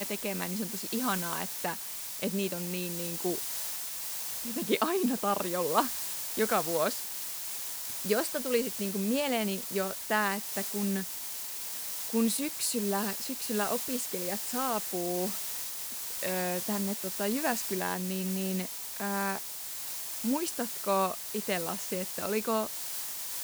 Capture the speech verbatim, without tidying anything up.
tekemään, niin se on tosi ihanaa, että, että niitä on niin, niin kuin, jotenkin aina tarjolla joka vuosi. Josta tuli sitten niin kuin mieleeni jo tämä, että kun, kun syksyllä, syksyllä opiskelijat saapuu ö, tänne tota Jyväskylään, niin, niin ö, muistatko itse, Lassi, että oliko